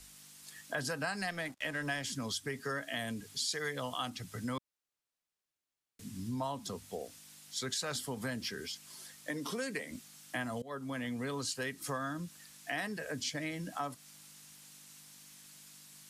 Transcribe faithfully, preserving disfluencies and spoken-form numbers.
As a dynamic international speaker and serial entrepreneur, multiple successful ventures, including an award-winning real estate firm and a chain of